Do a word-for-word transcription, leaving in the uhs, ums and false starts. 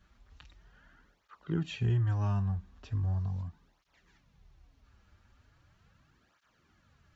включи милану тимонову.